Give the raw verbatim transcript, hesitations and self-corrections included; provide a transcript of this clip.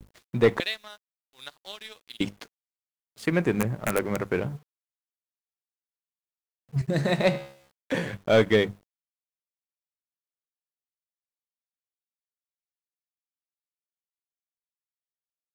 de crema, unas Oreo y listo. ¿Sí me entiendes a lo que me refiero? Ok.